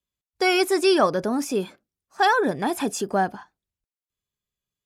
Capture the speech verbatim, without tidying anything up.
对于自己有的东西还要忍耐才奇怪吧。